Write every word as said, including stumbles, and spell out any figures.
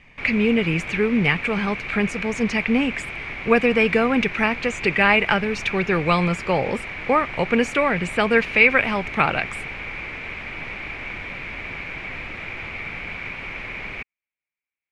communities through natural health principles and techniques, whether they go into practice to guide others toward their wellness goals or open a store to sell their favorite health products.